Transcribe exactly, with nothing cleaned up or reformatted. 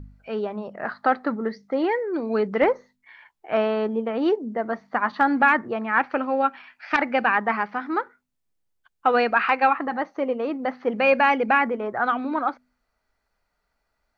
يعني اخترت بلوستين ودرس آه للعيد ده، بس عشان بعد يعني عارفة اللي هو خارجة بعدها، فاهمة؟ هو يبقى حاجة واحدة بس للعيد، بس الباقي بقى اللي بعد العيد. انا عموما اصلا